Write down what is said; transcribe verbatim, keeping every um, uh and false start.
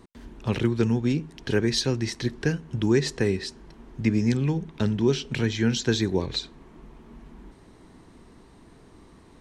El riu Danubi travessa el districte d'oest a est, dividint-lo en dues regions desiguals.